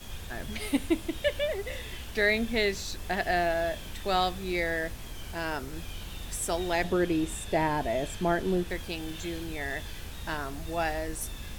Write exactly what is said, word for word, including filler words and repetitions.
Um, during his uh, twelve-year um, celebrity status, Martin Luther King Junior Um, was